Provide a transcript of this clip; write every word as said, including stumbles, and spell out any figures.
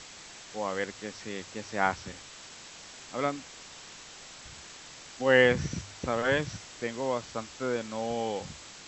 o a ver qué se, qué se hace. Hablan, pues, sabes, tengo bastante de no